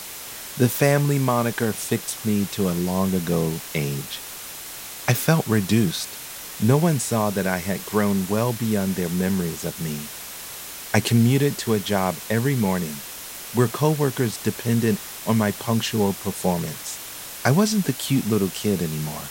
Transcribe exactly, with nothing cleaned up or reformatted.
The family moniker fixed me to a long-ago age. I felt reduced. No one saw that I had grown well beyond their memories of me. I commuted to a job every morning, where coworkers depended on my punctual performance. I wasn't the cute little kid anymore.